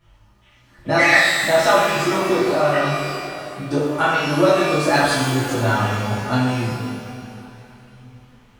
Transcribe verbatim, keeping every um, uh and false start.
Now, now Southeast, real quick. Uh, the, I mean, the weather looks absolutely phenomenal. I mean,